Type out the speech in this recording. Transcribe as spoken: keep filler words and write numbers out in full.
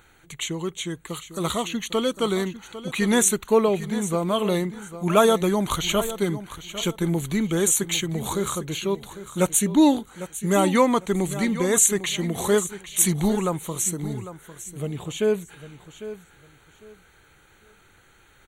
תקשורת שלאחר שהוא השתלט עליהם, הוא כינס את כל העובדים ואמר להם, אולי עד היום חשבתם שאתם עובדים בעסק שמוכר חדשות לציבור, מהיום אתם עובדים בעסק שמוכר ציבור למפרסמים. ואני חושב